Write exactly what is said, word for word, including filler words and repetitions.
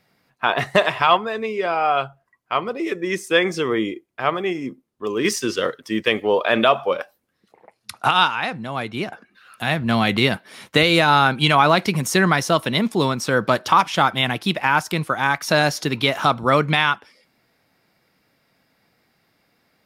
How, how many uh, how many of these things are we? How many releases are do you think we'll end up with? Uh, I have no idea. I have no idea. They, um, you know, I like to consider myself an influencer, but Top Shot, man, I keep asking for access to the GitHub roadmap.